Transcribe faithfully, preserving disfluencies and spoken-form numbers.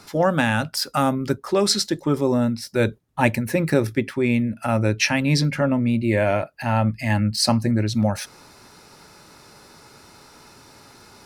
format, um, the closest equivalent that I can think of between uh, the Chinese internal media um, and something that is more